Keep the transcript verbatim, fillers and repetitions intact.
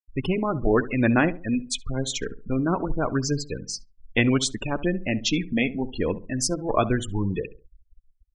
They came on board in the night and surprised her, though not without resistance, in which the captain and chief mate were killed and several others wounded.